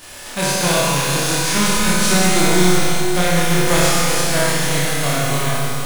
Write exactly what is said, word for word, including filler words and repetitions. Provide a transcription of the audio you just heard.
As God, the truth concerning the will of the breast of the